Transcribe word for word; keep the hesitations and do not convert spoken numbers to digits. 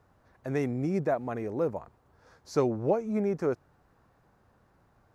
and they need that money to live on. So what you need to